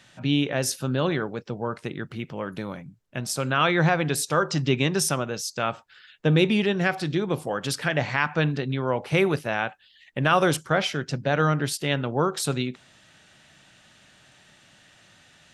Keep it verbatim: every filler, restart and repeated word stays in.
be as familiar with the work that your people are doing. And so now you're having to start to dig into some of this stuff that maybe you didn't have to do before. It just kind of happened and you were okay with that. And now there's pressure to better understand the work so that you